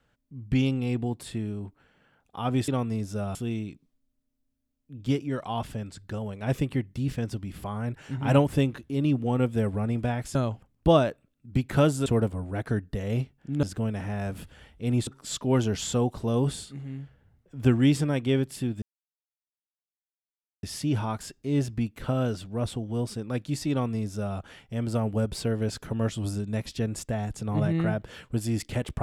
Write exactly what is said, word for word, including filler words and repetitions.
being able to obviously on these uh, get your offense going. I think your defense will be fine. Mm-hmm. I don't think any one of their running backs, no. but because it's sort of a record day no. is going to have any scores are so close. Mm-hmm. The reason I give it to the The Seahawks is because Russell Wilson, like you see it on these uh, Amazon Web Service commercials, the Next Gen Stats and all mm-hmm. that crap, was these catch